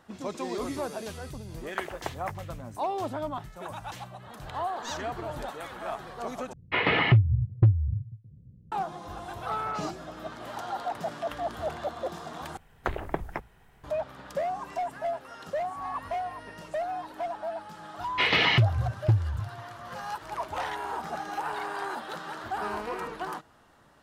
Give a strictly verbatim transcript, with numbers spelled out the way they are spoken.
저쪽으로 여기가 다리가 짧거든요. 얘를 일단 제압한 다음에 하세요. 어우 잠깐만. 잠깐만. 어 제압을 하세요. 제압을. 야 저기 저.